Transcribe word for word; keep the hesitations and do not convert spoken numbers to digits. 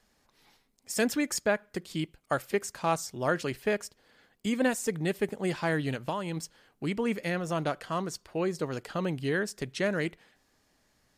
Since we expect to keep our fixed costs largely fixed, even at significantly higher unit volumes, we believe Amazon dot com is poised over the coming years to generate